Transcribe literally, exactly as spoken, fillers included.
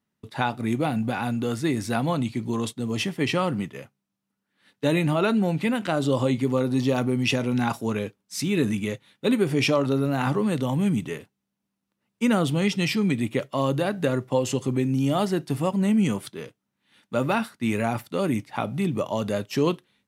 تقریباً به اندازه زمانی که گرسنه باشه فشار میده. در این حالت ممکنه غذاهایی که وارد جعبه میشه رو نخوره، سیر دیگه، ولی به فشار دادن اهرم ادامه میده. این آزمایش نشون میده که عادت در پاسخ به نیاز اتفاق نمیفته و وقتی رفتاری تبدیل به عادت شد،